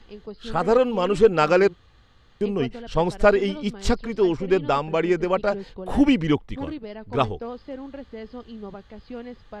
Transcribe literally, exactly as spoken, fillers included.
সাধারণ মানুষের নাগালের জন্যই সংস্থার এই ইচ্ছাকৃত ওষুধের দাম বাড়িয়ে দেওয়াটা খুবই বিরক্তিকর। গ্রাহক